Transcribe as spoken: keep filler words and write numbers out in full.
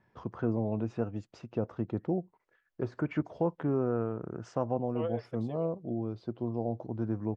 être présent dans des services psychiatriques et tout. Est-ce que tu crois que euh, ça va dans le Ouais, bon effectivement. chemin ou euh, c'est toujours en cours de développement?